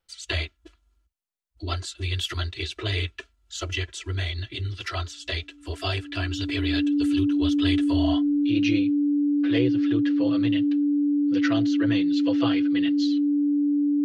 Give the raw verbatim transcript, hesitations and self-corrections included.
state. Once the instrument is played, subjects remain in the trance state for five times the period the flute was played for. for example, play the flute for a minute. The trance remains for five minutes.